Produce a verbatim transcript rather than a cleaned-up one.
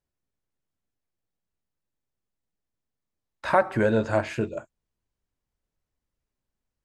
他觉得他是的。